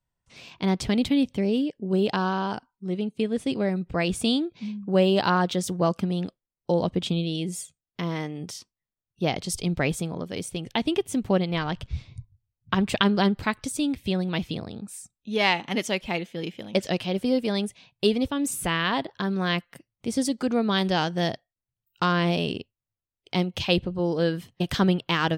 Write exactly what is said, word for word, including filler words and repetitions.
And our twenty twenty-three, we are living fearlessly. We're embracing. Mm. We are just welcoming all opportunities and, yeah, just embracing all of those things. I think it's important now. Like, I'm tr- I'm, I'm practicing feeling my feelings. Yeah, and it's okay to feel your feelings. It's okay to feel your feelings. Even if I'm sad, I'm like, this is a good reminder that I am capable of coming out of